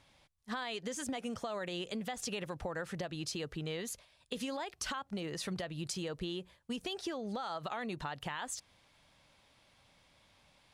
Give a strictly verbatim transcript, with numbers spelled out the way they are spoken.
Hi, this is Megan Cloherty, investigative reporter for W T O P News. If you like top news from W T O P, we think you'll love our new podcast.